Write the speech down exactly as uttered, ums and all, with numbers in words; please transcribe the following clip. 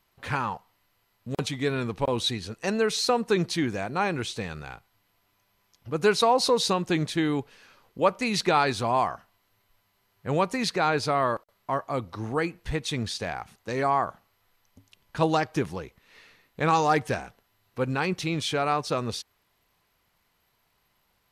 count once you get into the postseason. And there's something to that, and I understand that. But there's also something to what these guys are. And what these guys are are a great pitching staff. They are, collectively. And I like that. But nineteen shutouts on the